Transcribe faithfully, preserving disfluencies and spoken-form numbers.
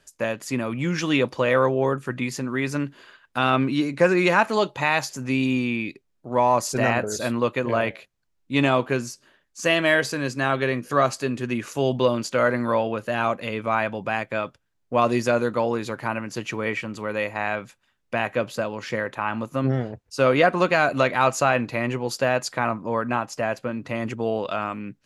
That's, you know, usually a player award for decent reason. Um, because you, you have to look past the raw stats and look at yeah. like, you know, because Sam Ersson is now getting thrust into the full-blown starting role without a viable backup, while these other goalies are kind of in situations where they have backups that will share time with them. Mm. So you have to look at like outside intangible stats, kind of, or not stats, but intangible um,